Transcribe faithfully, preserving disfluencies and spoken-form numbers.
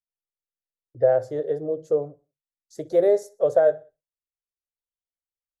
Ya, sí, es mucho. Si quieres, o sea